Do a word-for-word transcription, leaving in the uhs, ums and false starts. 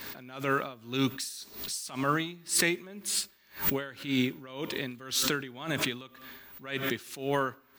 another of Luke's summary statements, where he wrote in verse thirty-one, if you look right before